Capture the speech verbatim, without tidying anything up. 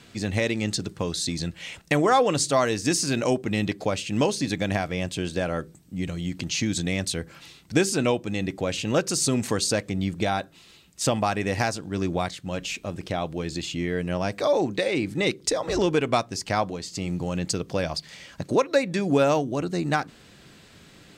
season, heading into the postseason. And where I want to start is this is an open-ended question. Most of these are going to have answers that are, you know, you can choose an answer. But this is an open-ended question. Let's assume for a second you've got somebody that hasn't really watched much of the Cowboys this year, and they're like, oh, Dave, Nick, tell me a little bit about this Cowboys team going into the playoffs. Like, what do they do well? What do they not?